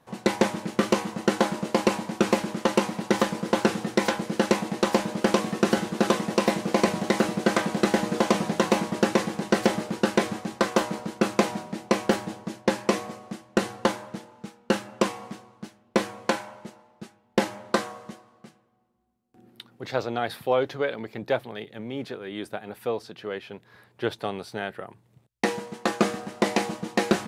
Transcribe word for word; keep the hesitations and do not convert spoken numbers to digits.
Which has a nice flow to it, and we can definitely immediately use that in a fill situation just on the snare drum.